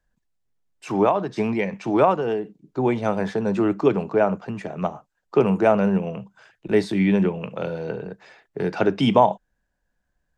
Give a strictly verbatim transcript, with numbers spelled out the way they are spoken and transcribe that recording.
主要的景点，主要的给我印象很深的就是各种各样的喷泉嘛，各种各样的那种类似于那种呃呃它的地貌。